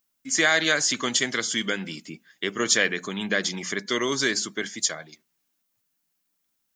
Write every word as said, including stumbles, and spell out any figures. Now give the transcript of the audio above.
La giudiziaria si concentra sui banditi e procede con indagini frettolose e superficiali.